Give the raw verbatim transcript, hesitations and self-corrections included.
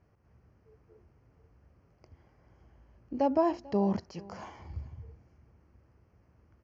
добавь тортик